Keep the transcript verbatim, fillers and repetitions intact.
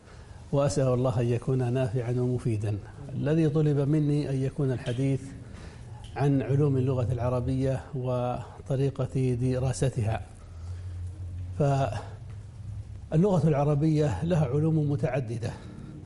وأسأل الله أن يكون نافعا ومفيدا. الذي طلب مني أن يكون الحديث عن علوم اللغة العربية وطريقة دراستها. فاللغة العربية لها علوم متعددة،